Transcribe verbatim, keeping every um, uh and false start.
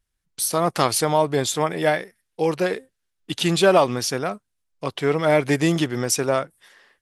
Sana tavsiyem al bir enstrüman. Yani orada ikinci el al mesela. Atıyorum eğer dediğin gibi mesela